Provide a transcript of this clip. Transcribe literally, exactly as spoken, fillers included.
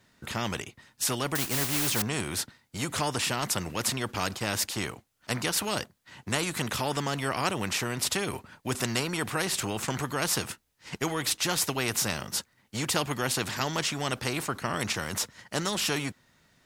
comedy, celebrity interviews, or news, you call the shots on what's in your podcast queue. And guess what? Now you can call them on your auto insurance too with the Name Your Price tool from Progressive. It works just the way it sounds. You tell Progressive how much you want to pay for car insurance, and they'll show you